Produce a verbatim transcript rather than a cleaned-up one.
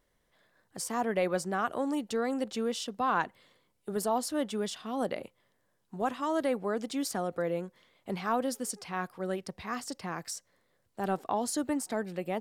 A Saturday was not only during the Jewish Shabbat, it was also a Jewish holiday. What holiday were the Jews celebrating, and how does this attack relate to past attacks that have also been started against